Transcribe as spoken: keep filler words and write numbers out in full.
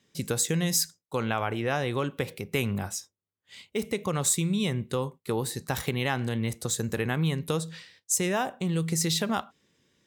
situaciones con la variedad de golpes que tengas. Este conocimiento que vos estás generando en estos entrenamientos se da en lo que se llama